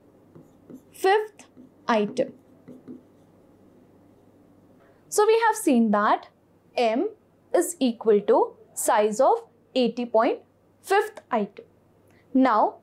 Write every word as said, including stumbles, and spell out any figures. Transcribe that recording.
Fifth item. So we have seen that M is equal to size of eighty point fifth item. Now